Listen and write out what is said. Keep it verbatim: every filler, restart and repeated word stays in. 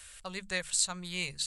I lived there for some years.